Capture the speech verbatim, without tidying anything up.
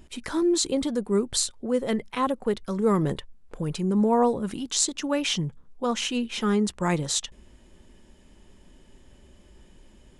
She comes into the groups with an adequate allurement, pointing the moral of each situation while she shines brightest.